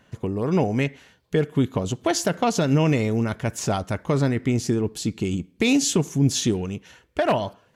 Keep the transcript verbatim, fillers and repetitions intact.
col loro nome, per cui cosa? Questa cosa non è una cazzata, cosa ne pensi dello Psyche? Penso funzioni, però